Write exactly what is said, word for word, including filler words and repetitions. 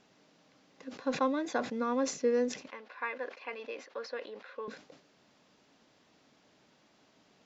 The performance of normal students and private candidates also improved.